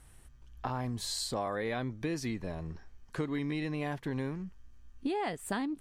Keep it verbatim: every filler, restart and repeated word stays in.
I'm sorry, I'm busy then. Could we meet in the afternoon? Yes, I'm